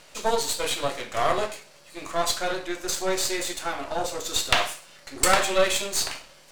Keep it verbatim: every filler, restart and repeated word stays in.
Vegetables, especially like a garlic, you can cross-cut it, do it this way, saves you time on all sorts of stuff. Congratulations.